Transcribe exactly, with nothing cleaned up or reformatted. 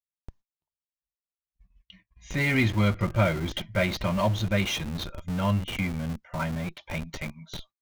Theories were proposed based on observations of non-human primate paintings.